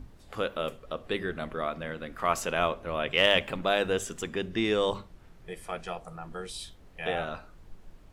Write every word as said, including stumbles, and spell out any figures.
put a, a bigger number on there, then cross it out. They're like, yeah, come buy this. It's a good deal. They fudge all the numbers. Yeah. yeah.